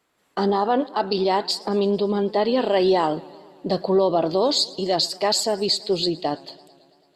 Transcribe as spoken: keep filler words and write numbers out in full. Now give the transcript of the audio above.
Anaven abillats amb indumentària reial, de color verdós i d'escassa vistositat.